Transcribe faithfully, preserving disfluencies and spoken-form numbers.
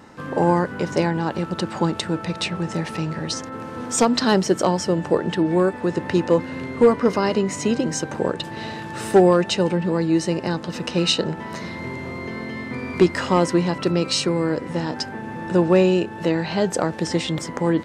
or if they are not able to point to a picture with their fingers. Sometimes it's also important to work with the people who are providing seating support for children who are using amplification, because we have to make sure that the way their heads are positioned supported